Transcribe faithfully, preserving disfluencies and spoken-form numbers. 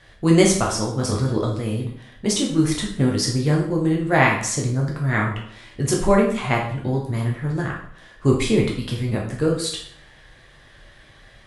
When this bustle was a little allayed, Mister Booth took notice of a young woman in rags sitting on the ground, and supporting the head of an old man in her lap, who appeared to be giving up the ghost.